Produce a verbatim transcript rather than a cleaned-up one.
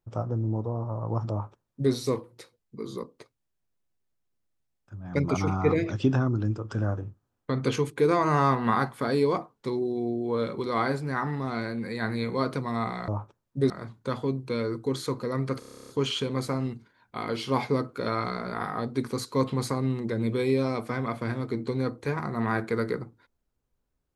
اتعلم الموضوع واحدة واحدة. بالظبط بالظبط. تمام، فانت شوف انا كده اكيد هعمل اللي انت قلت لي عليه. فانت شوف كده وانا معاك في اي وقت و... ولو عايزني يا عم، يعني وقت ما واحدة. بز- تاخد الكورس والكلام ده، تخش مثلا اشرح لك، آه، اديك تاسكات مثلا جانبية، فاهم، افهمك الدنيا بتاع، انا معاك كده كده.